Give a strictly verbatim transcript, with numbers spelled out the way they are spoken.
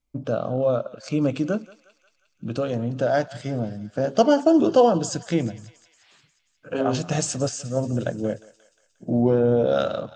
انت هو خيمه كده، بتوع يعني انت قاعد في خيمه يعني، ف- طبعا فندق طبعا بس في خيمه يعني، عشان تحس بس برضه بالاجواء. و...